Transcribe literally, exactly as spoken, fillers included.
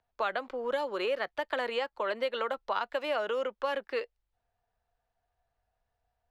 படம் பூரா ஒரே ரத்த கலரியா குழந்தைகளோட பார்க்கவே அருவருப்பா இருக்கு.